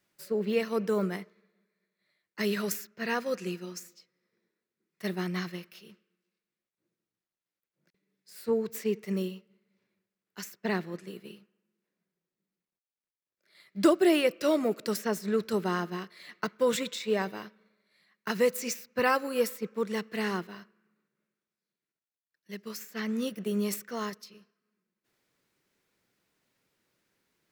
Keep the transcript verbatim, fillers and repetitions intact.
sú v jeho dome a jeho spravodlivosť trvá na veky. Súcitný a spravodlivý. Dobre je tomu, kto sa zľutováva a požičiava a veci spravuje si podľa práva, lebo sa nikdy neskláti.